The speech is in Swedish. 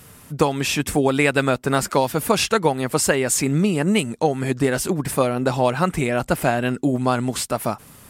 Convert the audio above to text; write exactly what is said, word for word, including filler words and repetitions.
De tjugotvå ledamöterna ska för första gången få säga sin mening om hur deras ordförande har hanterat affären Omar Mustafa.